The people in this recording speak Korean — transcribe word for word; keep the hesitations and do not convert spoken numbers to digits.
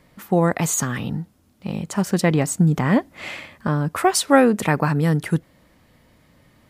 for a sign. 네, 첫 소절이었습니다. 어, crossroad라고 하면 교